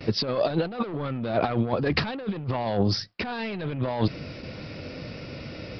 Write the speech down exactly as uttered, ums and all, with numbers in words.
So another one that I want that kind of involves, kind of involves.